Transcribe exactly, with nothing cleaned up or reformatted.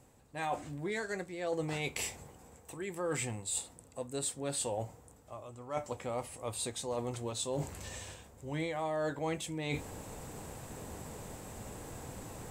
Now, we are going to be able to make three versions of this whistle, uh, the replica of six eleven's whistle. We are going to make